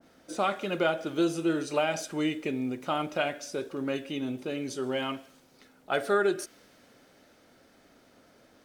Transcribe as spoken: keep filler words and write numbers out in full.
Talking about the visitors last week and the contacts that we're making and things around, I've heard it's